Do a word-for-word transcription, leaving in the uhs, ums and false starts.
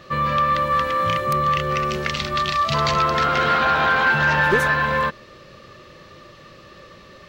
Terus